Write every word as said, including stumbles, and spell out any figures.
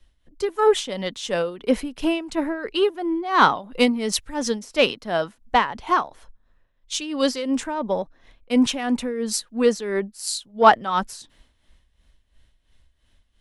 devotion it showed if he came to her even now in his present state of bad health. She was in trouble. Enchanters, wizards, whatnots.